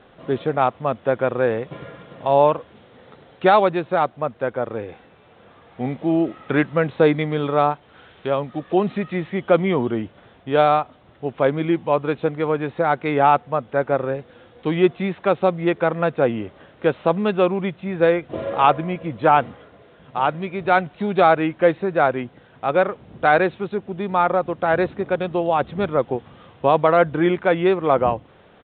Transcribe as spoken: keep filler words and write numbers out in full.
Patient आत्महत्या कर रहे हैं और क्या वजह से आत्महत्या कर रहे हैं, उनको ट्रीटमेंट सही नहीं मिल रहा या उनको कौन सी चीज़ की कमी हो रही या वो फैमिली बॉदरेशन के वजह से आके यहाँ आत्महत्या कर रहे हैं। तो ये चीज़ का सब ये करना चाहिए कि सब में ज़रूरी चीज़ है आदमी की जान। आदमी की जान क्यों जा रही, कैसे जा रही। अगर टायरेस पे से कूदी मार रहा तो टायरेस के कने दो वॉचमैन रखो, वहाँ बड़ा ड्रिल का ये लगाओ